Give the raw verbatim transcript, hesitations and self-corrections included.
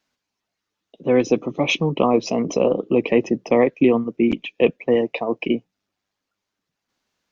There is a professional dive center located directly on the beach at Playa Kalki.